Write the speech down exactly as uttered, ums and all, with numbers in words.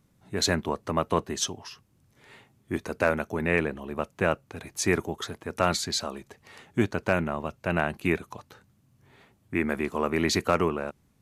ja sen tuottama totisuus. Yhtä täynnä kuin eilen olivat teatterit, sirkukset ja tanssisalit, yhtä täynnä ovat tänään kirkot. Viime viikolla vilisi kaduilla ja